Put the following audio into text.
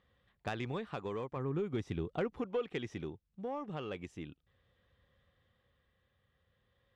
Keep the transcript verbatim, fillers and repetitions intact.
কালি মই সাগৰৰ পাৰলৈ গৈছিলোঁ আৰু ফুটবল খেলিছিলোঁ। বৰ ভাল লাগিছিল।